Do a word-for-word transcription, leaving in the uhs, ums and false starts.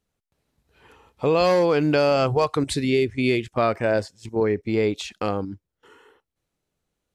Hello and uh, welcome to the A P H podcast. It's your boy A P H. Um,